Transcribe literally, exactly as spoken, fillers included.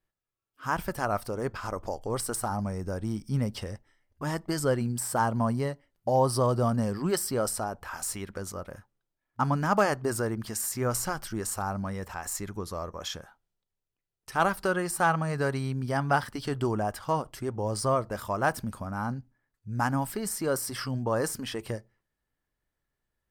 حرف طرفدارای پروپاقرص سرمایه‌داری اینه که باید بذاریم سرمایه آزادانه روی سیاست تأثیر بذاره، اما نباید بذاریم که سیاست روی سرمایه تأثیر گذار باشه. طرفدارای سرمایه‌داری میگن وقتی که دولت‌ها توی بازار دخالت میکنن، منافع سیاسیشون باعث میشه که